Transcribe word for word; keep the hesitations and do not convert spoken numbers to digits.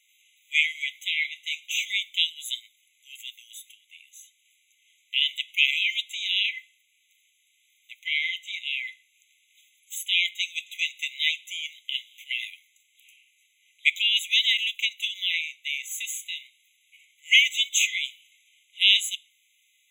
We're retargeting three thousand over those two days. And the priority are, the priority are starting with twenty nineteen and prior. Because when I look into my the system, region three has a